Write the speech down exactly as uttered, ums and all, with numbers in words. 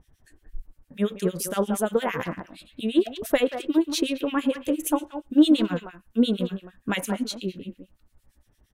meu Deus, da luz adorar. E foi aí que mantive uma retenção mínima, mínima, mas mantive.